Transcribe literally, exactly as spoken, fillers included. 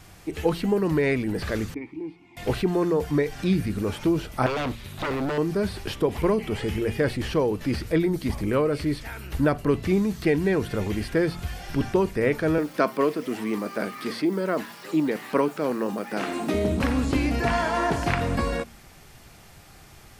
όχι μόνο με Έλληνες καλλιτέχνες, όχι μόνο με ήδη γνωστούς, αλλά τολμώντας στο πρώτο σε τηλεθέαση σόου της ελληνικής τηλεόρασης να προτείνει και νέους τραγουδιστές που τότε έκαναν τα πρώτα τους βήματα και σήμερα είναι πρώτα ονόματα.